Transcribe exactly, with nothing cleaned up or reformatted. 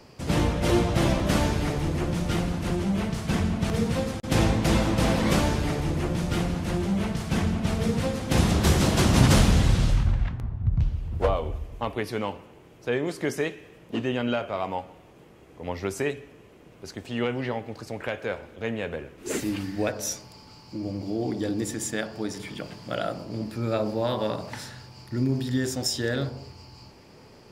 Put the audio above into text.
Waouh, impressionnant. Savez-vous ce que c'est? L'idée vient de là apparemment. Comment je le sais? Parce que figurez-vous, j'ai rencontré son créateur, Rémi Abel. C'est une boîte où en gros il y a le nécessaire pour les étudiants. Voilà, on peut avoir le mobilier essentiel,